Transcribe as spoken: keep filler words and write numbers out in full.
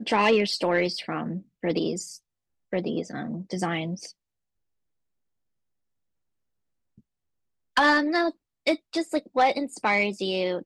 draw your stories from for these for these um designs? Um, no, it's just like what inspires you